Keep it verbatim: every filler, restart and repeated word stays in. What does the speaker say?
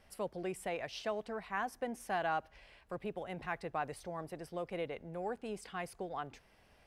Police say a shelter has been set up for people impacted by the storms. It is located at Northeast High School on